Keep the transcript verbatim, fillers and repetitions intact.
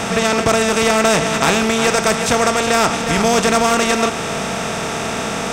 ഞാൻ പറയുകയാണ്, ആത്മീയത കച്ചവടമല്ല, വിമോചനമാണ് എന്ന്